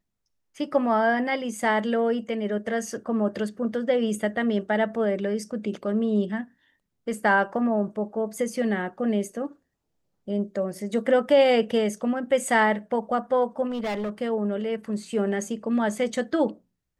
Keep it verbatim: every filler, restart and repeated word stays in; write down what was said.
Sí, como analizarlo y tener otras, como otros puntos de vista también para poderlo discutir con mi hija. Estaba como un poco obsesionada con esto. Entonces, yo creo que, que es como empezar poco a poco, mirar lo que a uno le funciona, así como has hecho tú.